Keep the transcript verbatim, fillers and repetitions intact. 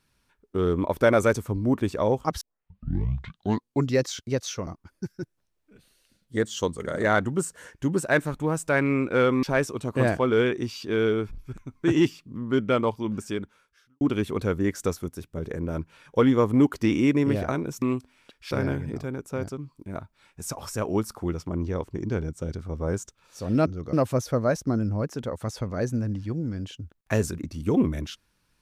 Ähm, auf deiner Seite vermutlich auch. Absolut. Und, und jetzt, jetzt schon. Jetzt schon sogar. Ja, du bist, du bist einfach, du hast deinen ähm, Scheiß unter Kontrolle. Ja. Ich, äh, ich bin da noch so ein bisschen schludrig unterwegs. Das wird sich bald ändern. oliver vnuk punkt de nehme ja. ich an, ist eine kleine ja, genau. Internetseite. Ja. ja. Ist auch sehr oldschool, dass man hier auf eine Internetseite verweist. Sondern sogar. Und auf was verweist man denn heutzutage? Auf was verweisen denn die jungen Menschen? Also die, die jungen Menschen.